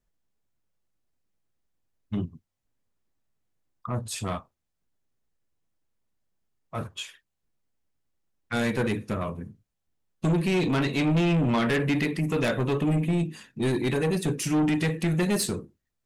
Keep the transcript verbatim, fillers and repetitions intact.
हम्म। আচ্ছা। আচ্ছা। হ্যাঁ, এটা দেখতে হবে। তুমি কি মানে এমনি মার্ডার ডিটেকটিভ তো দেখো, তো তুমি কি এ- এটা দেখেছো, ট্রু ডিটেকটিভ দেখেছো?